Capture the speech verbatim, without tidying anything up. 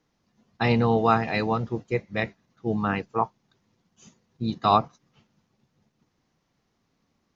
"I know why I want to get back to my flock," he thought.